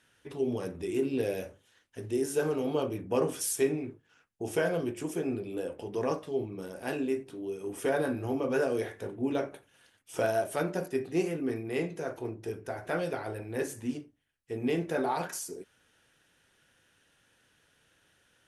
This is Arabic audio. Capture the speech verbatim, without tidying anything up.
وقد ايه ال- قد ايه الزمن هما بيكبروا في السن، وفعلا بتشوف ان ال- قدراتهم قلت، و- وفعلا ان هما بدأوا يحتاجوا لك. ف... فانت بتتنقل من ان انت كنت بتعتمد على الناس دي، ان انت العكس.